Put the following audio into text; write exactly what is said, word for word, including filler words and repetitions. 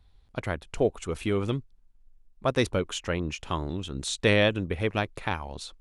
I tried to talk to a few of them, but they spoke strange tongues and stared and behaved like cows.